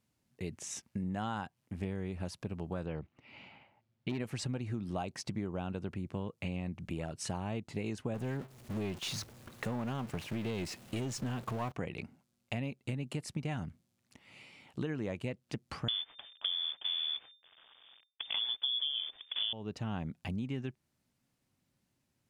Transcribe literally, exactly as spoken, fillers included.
it's not very hospitable weather. You know, for somebody who likes to be around other people and be outside, today's weather, which is going on for three days, is not cooperating. And it and it gets me down. Literally, I get depressed all the time. I need other